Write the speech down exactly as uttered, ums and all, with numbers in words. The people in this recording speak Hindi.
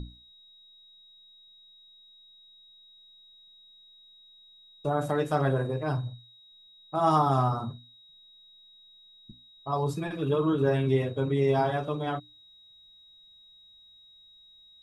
चार साढ़े चार हजार का क्या? हाँ हाँ, उसमें तो जरूर जाएंगे, कभी आया तो मैं